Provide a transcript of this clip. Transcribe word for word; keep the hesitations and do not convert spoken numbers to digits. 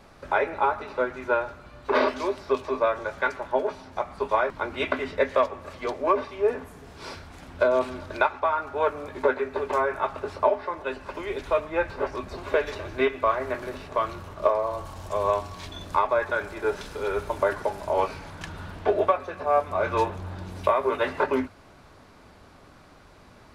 Eigenartig, weil dieser Beschluss, sozusagen das ganze Haus abzureißen, angeblich etwa um vier Uhr fiel. Ähm, Nachbarn wurden über den totalen Abriss auch schon recht früh informiert, so zufällig und nebenbei, nämlich von äh, äh, Arbeitern, die das äh, vom Balkon aus beobachtet haben. Also es war wohl recht früh.